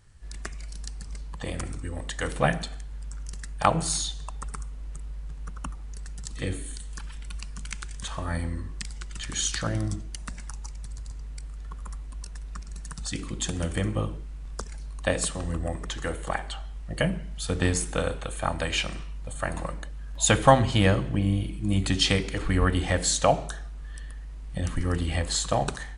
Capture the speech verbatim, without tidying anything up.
then we want to go flat. Else, if time to string is equal to November, that's when we want to go flat. Okay, so there's the, the foundation, the framework. So from here, we need to check if we already have stock. And if we already have stock,